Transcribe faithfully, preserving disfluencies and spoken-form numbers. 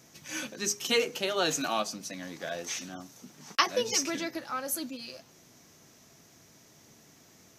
Just Kay Kayla is an awesome singer, you guys. You know. I think that Bridger kidding. could honestly be